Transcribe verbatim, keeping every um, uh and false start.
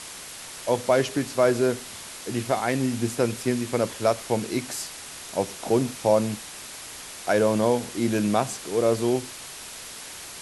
Auch beispielsweise die Vereine, die distanzieren sich von der Plattform X aufgrund von, I don't know, Elon Musk oder so.